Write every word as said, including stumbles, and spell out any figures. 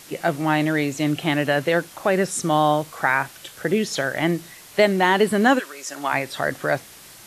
of wineries in Canada, they're quite a small craft producer. And then that is another reason why it's hard for us